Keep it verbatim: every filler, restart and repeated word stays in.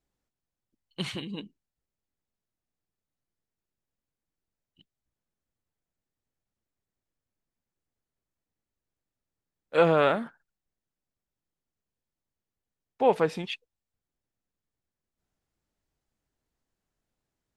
Aham. Pô, faz sentido.